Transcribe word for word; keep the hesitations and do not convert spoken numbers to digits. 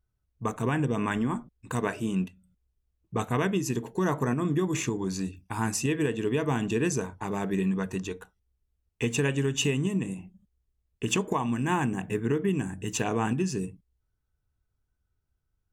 bakaba nibamanywa nk'Abahindi. Bakaba bizire kukurakurana omu by'obushubuzi ahansi y'ebiragiro by'Abangereza abaabire nibategyeka. Ekiragiro kyenyene ekyo kwa munaana ebiro bina ekyabandize